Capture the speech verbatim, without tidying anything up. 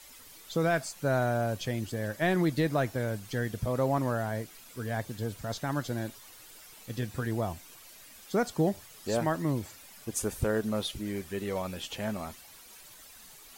So that's the change there. And we did like the Jerry Dipoto one where I reacted to his press conference, and it it did pretty well. So that's cool. Yeah. Smart move. It's the third most viewed video on this channel.